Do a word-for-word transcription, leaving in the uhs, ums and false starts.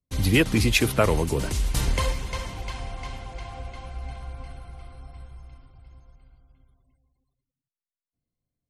две тысячи второго года.